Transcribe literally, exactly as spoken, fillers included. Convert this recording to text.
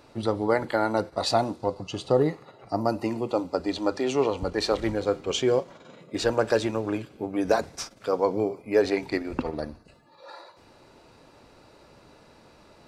de govern que han anat passant pel consistori han mantingut en petits matisos les mateixes línies d'actuació i sembla que hagin oblidat que a Begur hi ha gent que hi viu tot l'any.